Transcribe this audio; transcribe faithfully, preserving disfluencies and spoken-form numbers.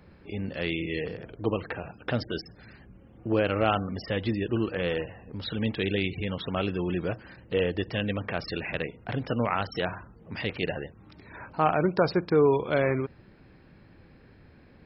in ay gobolka Kansas weeraraan masaajid iyo dhul ee muslimiintu ay leeyihiin oo Soomaalida waliba ee deetaan nimankaasi la xiray arinta noocaas ah maxay ka yiraahdeen ha arintaas